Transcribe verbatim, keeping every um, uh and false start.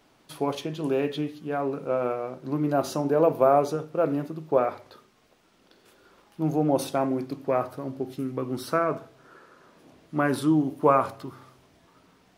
forte é de L E D e a, a iluminação dela vaza para dentro do quarto. Não vou mostrar muito o quarto, é um pouquinho bagunçado, mas o quarto